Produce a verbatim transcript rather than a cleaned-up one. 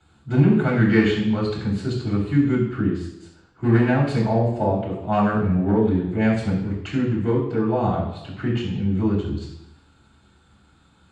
The new congregation was to consist of a few good priests, who, renouncing all thought of honor and worldly advancement, were to devote their lives to preaching in the villages.